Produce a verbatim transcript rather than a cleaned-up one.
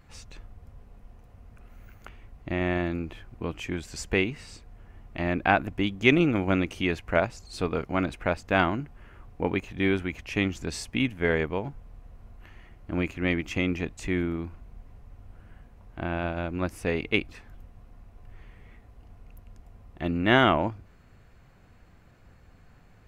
And we'll choose the space, and at the beginning of when the key is pressed, so that when it's pressed down, what we could do is we could change the speed variable, and we could maybe change it to um, let's say eight. And now